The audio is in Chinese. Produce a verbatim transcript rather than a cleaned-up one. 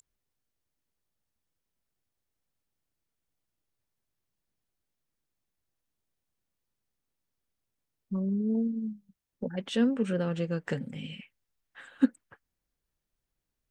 哦，我还真不知道这个梗哎。